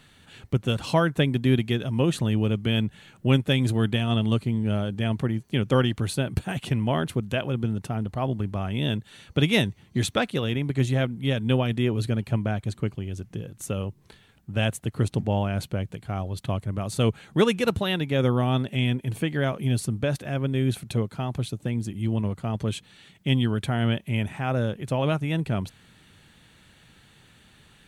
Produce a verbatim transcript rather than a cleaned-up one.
But the hard thing to do to get emotionally would have been when things were down and looking uh, down pretty, you know, thirty percent back in March. Would that would have been the time to probably buy in. But again, you're speculating because you have you had no idea it was going to come back as quickly as it did. So that's the crystal ball aspect that Kyle was talking about. So really get a plan together, Ron, and, and figure out, you know, some best avenues for, to accomplish the things that you want to accomplish in your retirement and how to. It's all about the incomes.